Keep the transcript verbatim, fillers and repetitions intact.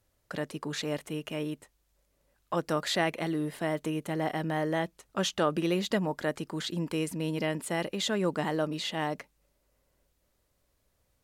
demokratikus értékeit. A tagság előfeltétele emellett a stabil és demokratikus intézményrendszer és a jogállamiság.